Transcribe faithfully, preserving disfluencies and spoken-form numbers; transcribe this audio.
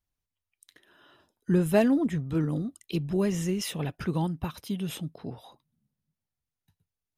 Le vallon du Belon est boisé sur la plus grande partie de son cours.